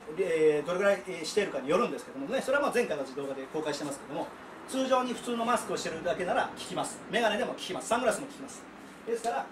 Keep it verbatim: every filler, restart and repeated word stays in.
えー、どれぐらいしているかによるんですけどもね、それはまあ前回私動画で公開してますけども、通常に普通のマスクをしてるだけなら効きます。メガネでも効きます。サングラスも効きます。ですから